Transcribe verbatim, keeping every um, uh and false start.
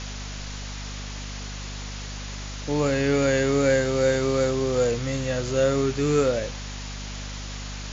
Ой, ой, ой, ой, ой, ой, меня зовут Ой.